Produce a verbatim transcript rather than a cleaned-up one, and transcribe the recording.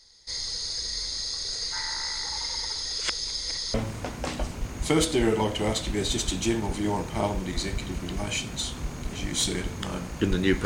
First area I'd like to ask you about is just your general view on Parliament executive relations, as you see it at the moment. In the new